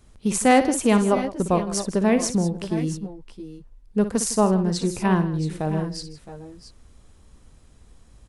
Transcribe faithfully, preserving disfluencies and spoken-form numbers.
he said as he unlocked the box with a very small key. "Look as solemn as you can, you fellows."